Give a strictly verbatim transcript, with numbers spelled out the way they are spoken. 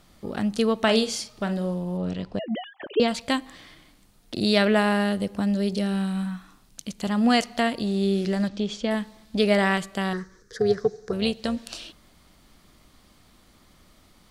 antiguo país, cuando recuerda a Briaska, y habla de cuando ella estará muerta y la noticia llegará hasta su viejo pueblito.